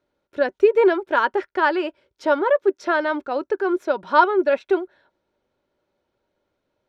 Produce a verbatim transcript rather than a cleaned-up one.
प्रतिदिनं प्रातःकाले चमरपुच्छानां कौतुकं स्वभावं द्रष्टुं